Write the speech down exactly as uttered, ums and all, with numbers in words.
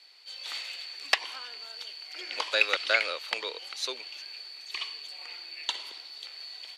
Một tay vợt đang ở phong độ sung.